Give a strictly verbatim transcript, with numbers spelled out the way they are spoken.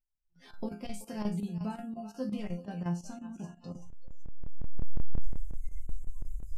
orchestra di Bournemouth diretta da Sam Rotto.